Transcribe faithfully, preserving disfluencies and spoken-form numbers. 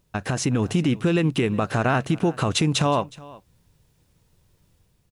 คาสิโนที่ดีเพื่อเล่นเกมบาคาร่าที่พวกเขาชื่นชอบ